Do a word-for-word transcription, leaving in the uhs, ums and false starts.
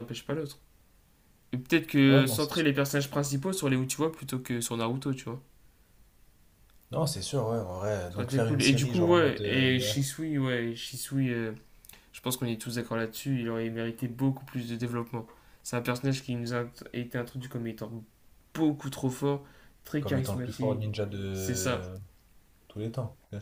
n'empêche pas l'autre. Et peut-être que Ouais, non, c'est centrer les sûr. personnages principaux sur les Uchiwa plutôt que sur Naruto, tu vois. Non, c'est sûr, ouais, en vrai. Ça aurait Donc été faire une cool. Et du série, coup, genre en ouais, mode. euh, et Ouais. Shisui, ouais, Shisui, euh, je pense qu'on est tous d'accord là-dessus, il aurait mérité beaucoup plus de développement. C'est un personnage qui nous a été introduit comme étant beaucoup trop fort, très Comme étant le plus fort charismatique. ninja C'est ça. de tous les temps.